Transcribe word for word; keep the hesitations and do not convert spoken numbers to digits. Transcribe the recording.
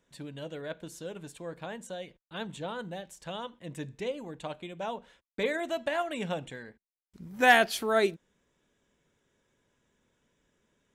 To another episode of Historic Hindsight. I'm John, that's Tom, and today we're talking about Bear the Bounty Hunter. That's right.